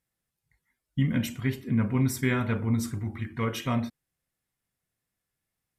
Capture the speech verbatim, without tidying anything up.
Ihm entspricht in der Bundeswehr der Bundesrepublik Deutschland